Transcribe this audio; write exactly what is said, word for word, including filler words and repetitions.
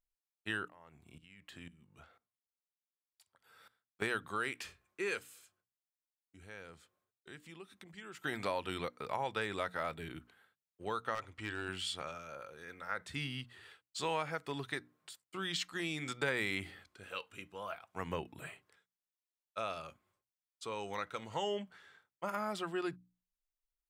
here on YouTube. They are great if you have, if you look at computer screens all do all day like I do, work on computers uh, in I T, so I have to look at three screens a day to help people out remotely. Uh, so when I come home, my eyes are really